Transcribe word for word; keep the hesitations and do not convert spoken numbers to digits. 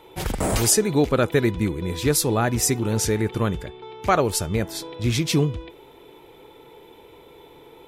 Você ligou para a Telebio Energia Solar e Segurança Eletrônica. Para orçamentos, digite um.